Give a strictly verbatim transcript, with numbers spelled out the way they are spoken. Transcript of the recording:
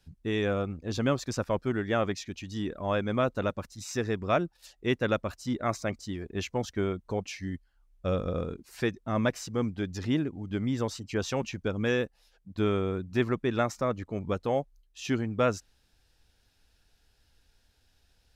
Et, euh, et j'aime bien parce que ça fait un peu le lien avec ce que tu dis. En M M A, tu as la partie cérébrale et tu as la partie instinctive. Et je pense que quand tu euh, fais un maximum de drill ou de mise en situation, tu permets de développer l'instinct du combattant sur une base